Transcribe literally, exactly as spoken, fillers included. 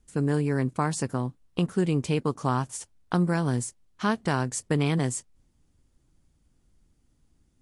familiar and farcical, including tablecloths, umbrellas, hot dogs, bananas,